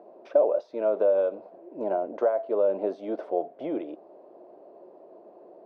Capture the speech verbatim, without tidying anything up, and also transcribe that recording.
show us, you know, the, you know, Dracula and his youthful beauty.